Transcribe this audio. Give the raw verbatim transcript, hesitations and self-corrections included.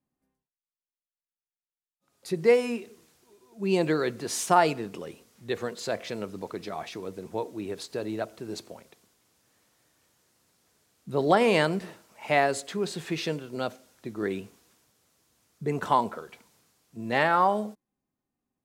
Today, we enter a decidedly different section of the book of Joshua than what we have studied up to this point. The land has, to a sufficient enough degree, been conquered. Now,